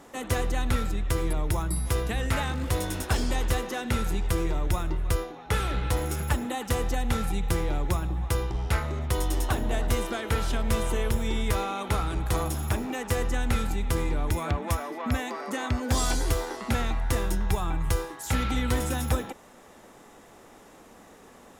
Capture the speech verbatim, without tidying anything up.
Under Jaja music we are one. Tell them under Jaja music we are one. Under Jaja music we are one. Under this vibration me say we are one. Cause under Jaja music we are one. Make them one, make them one. Striggy Ritz and gold.